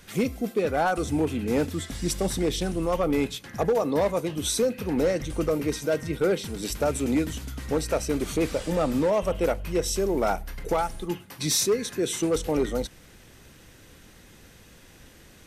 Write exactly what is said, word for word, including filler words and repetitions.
recuperar os movimentos que estão se mexendo novamente. A boa nova vem do Centro Médico da Universidade de Rush, nos Estados Unidos, onde está sendo feita uma nova terapia celular. Quatro de seis pessoas com lesões